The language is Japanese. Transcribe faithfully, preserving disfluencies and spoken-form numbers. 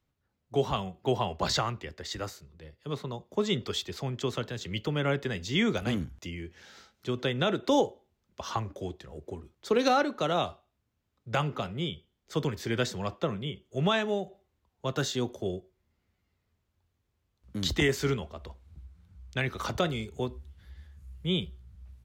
ご飯、ご飯をバシャーンってやったりしだすので、やっぱその個人として尊重されてないし認められてない自由がないっていう状態になると、やっぱ反抗っていうのは起こる。それがあるから、ダンカンに外に連れ出してもらったのに、お前も私をこう、規定するのかと。うん、何か型に、を、に